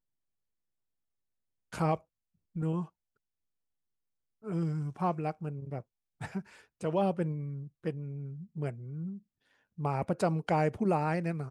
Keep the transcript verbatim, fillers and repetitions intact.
ครับเนอะเออภาพลักษณ์มันแบบจะว่าเป็นเป็นเหมือนหมาประจำกายผู้ร้ายนั่นนะ